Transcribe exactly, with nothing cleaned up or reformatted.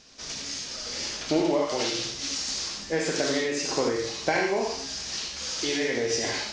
Muy guapo. Este también es hijo de Tango y de Grecia.